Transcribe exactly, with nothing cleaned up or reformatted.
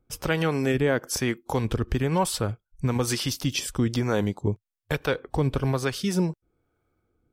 Распространенные реакции контрпереноса на мазохистическую динамику – это контрмазохизм,